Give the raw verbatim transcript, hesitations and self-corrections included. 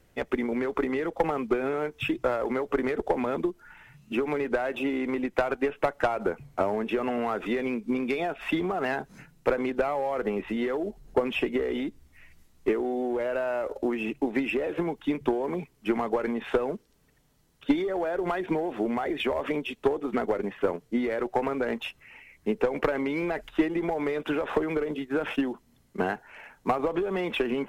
o meu primeiro comandante, uh, o meu primeiro comando de uma unidade militar destacada, onde eu não havia ninguém acima, né, para me dar ordens. E eu, quando cheguei aí, eu era o vigésimo quinto homem de uma guarnição, que eu era o mais novo, o mais jovem de todos na guarnição, e era o comandante. Então, para mim, naquele momento já foi um grande desafio, né? Mas, obviamente, a gente